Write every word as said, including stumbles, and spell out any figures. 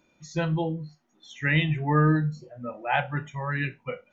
Symbols, the strange words, and the laboratory equipment.